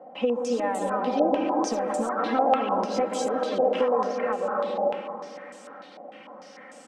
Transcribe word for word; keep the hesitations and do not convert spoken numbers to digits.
P T R negative, so it's not helping the section to fully recover.